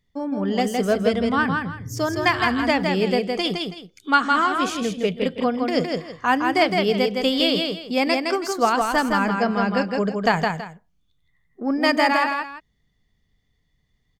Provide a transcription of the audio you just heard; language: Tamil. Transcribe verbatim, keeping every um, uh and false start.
உள்ள சிவபெருமான் சொன்ன அந்த வேதத்தை மகாவிஷ்ணு பெற்றுக்கொண்டு அந்த வேதத்தையே எனக்கும் சுவாச மார்க்கமாக கொடுத்தார். உன்னதரா